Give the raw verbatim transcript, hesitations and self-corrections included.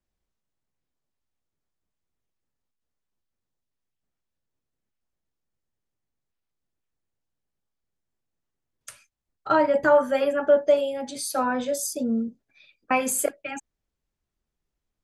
Olha, talvez na proteína de soja, sim. Mas você pensa,